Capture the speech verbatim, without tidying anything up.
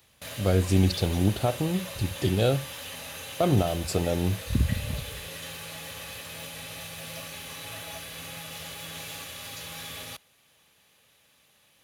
Weil sie nicht den Mut hatten, die Dinge beim Namen zu nennen.